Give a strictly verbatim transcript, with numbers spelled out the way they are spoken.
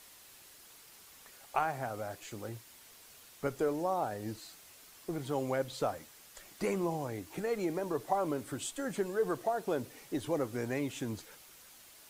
I have, actually. But they're lies. Look at his own website. Dane Lloyd, Canadian Member of Parliament for Sturgeon River Parkland, is one of the nation's